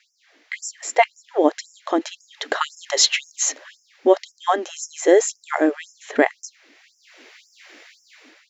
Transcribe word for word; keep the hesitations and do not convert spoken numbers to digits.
Stagnant water continues to cover the streets. Waterborne diseases are a real threat.